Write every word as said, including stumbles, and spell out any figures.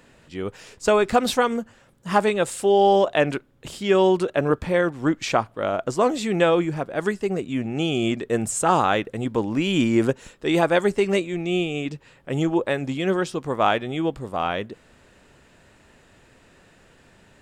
you. So it comes from having a full and healed and repaired root chakra. As long as you know you have everything that you need inside, and you believe that you have everything that you need, and you will, and the universe will provide, and you will provide.